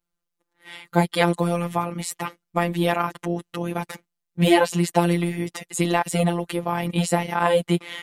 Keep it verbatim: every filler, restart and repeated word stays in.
Kaikki alkoi olla valmista, vain vieraat puuttuivat. Vieraslista oli lyhyt, sillä siinä luki vain isä ja äiti,